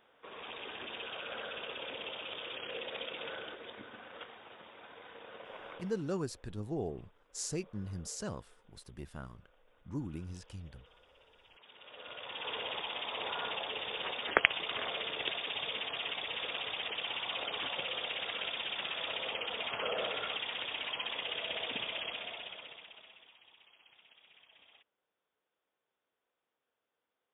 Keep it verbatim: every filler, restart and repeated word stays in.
In the lowest pit of all, Satan himself was to be found, ruling his kingdom.